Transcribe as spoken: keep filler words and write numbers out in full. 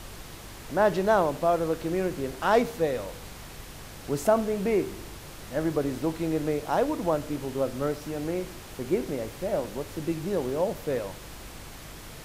Imagine now I'm part of a community and I fail with something big. Everybody's looking at me. I would want people to have mercy on me. Forgive me, I failed. What's the big deal? We all fail.